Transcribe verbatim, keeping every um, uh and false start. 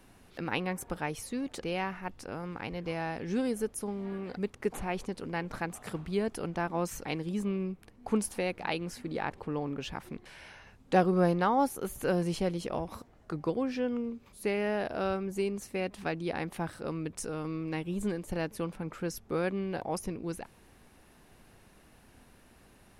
im Eingangsbereich Süd. Der hat ähm, eine der Jury-Sitzungen mitgezeichnet und dann transkribiert und daraus ein Riesenkunstwerk eigens für die Art Cologne geschaffen. Darüber hinaus ist äh, sicherlich auch Gagosian sehr ähm, sehenswert, weil die einfach ähm, mit ähm, einer Rieseninstallation von Chris Burden aus den U S A